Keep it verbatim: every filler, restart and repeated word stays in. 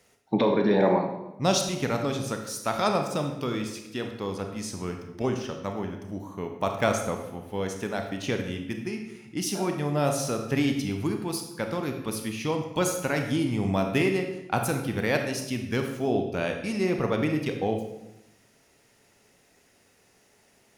Добрый день, Роман. Наш спикер относится к стахановцам, то есть к тем, кто записывает больше одного или двух подкастов в стенах вечерней беды. И сегодня у нас третий выпуск, который посвящен построению модели оценки вероятности дефолта или probability of